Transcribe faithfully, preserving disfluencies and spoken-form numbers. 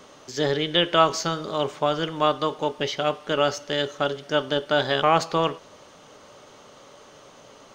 जहरीले टॉक्सिन और फाजिल मादों को पेशाब के रास्ते खारिज कर देता है। खास तौर